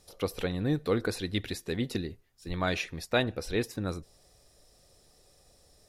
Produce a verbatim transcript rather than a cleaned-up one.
распространены только среди представителей, занимающих места непосредственно за